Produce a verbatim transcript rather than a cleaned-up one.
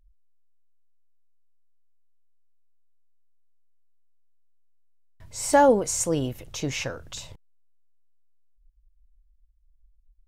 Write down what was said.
Sew sleeve to shirt.